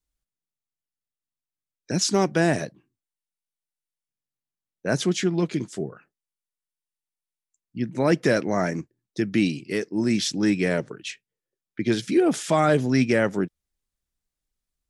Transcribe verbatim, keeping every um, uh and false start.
That's not bad. That's what you're looking for. You'd like that line to be at least league average. Because if you have five league average